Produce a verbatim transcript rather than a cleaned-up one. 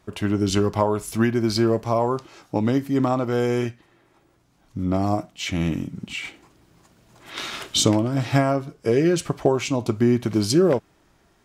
or two to the zero power, three to the zero power, will make the amount of A not change. So when I have A is proportional to B to the zero,